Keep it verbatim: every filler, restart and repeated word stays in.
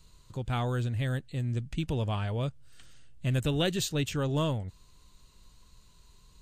power is inherent in the people of Iowa, and that the legislature alone